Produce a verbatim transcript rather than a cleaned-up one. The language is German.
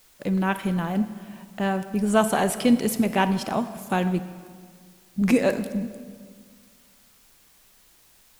im Nachhinein. Äh, wie gesagt, so als Kind ist mir gar nicht aufgefallen, wie